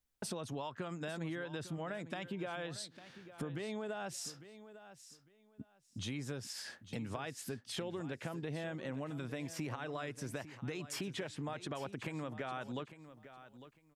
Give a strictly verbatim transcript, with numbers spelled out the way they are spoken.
So let's welcome them so here welcome this morning. Thank you, guys Thank you guys for being with us. Being with us. Jesus, Jesus invites the children invites to come to him, and one of the things he highlights is that they teach us much about what the kingdom of God looks like.